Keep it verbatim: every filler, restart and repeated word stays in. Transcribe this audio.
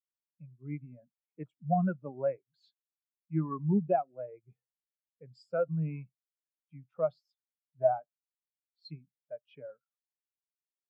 ingredient. It's one of the legs. You remove that leg, and suddenly you trust that seat, that chair.